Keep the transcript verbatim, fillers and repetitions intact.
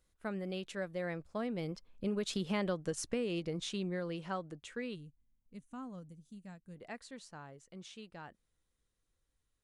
from the nature of their employment, in which he handled the spade and she merely held the tree, it followed that he got good exercise and she got